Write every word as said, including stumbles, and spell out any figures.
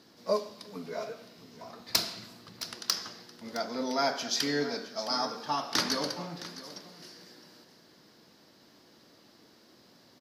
Oh, we've got it locked. We've got little latches here that allow the top to be opened.